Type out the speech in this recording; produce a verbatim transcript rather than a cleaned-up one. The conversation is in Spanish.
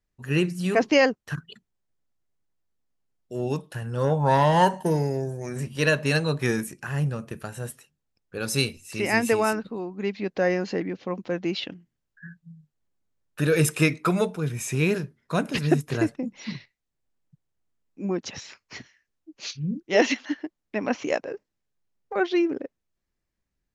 gives you Castiel. three. Puta, no mates. Ni siquiera tiene algo que decir. Ay, no, te pasaste. Pero sí, sí, Sí, sí, I'm the sí, one sí. who grips you tie and save you from perdition. Pero es que, ¿cómo puede ser? ¿Cuántas veces te las... Muchas. Y así, demasiadas. Horrible.